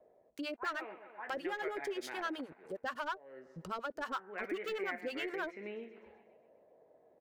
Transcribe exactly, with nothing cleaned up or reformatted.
एतान् पर्यालोचयिष्यामि यतः भवतः अधिकेन व्ययेन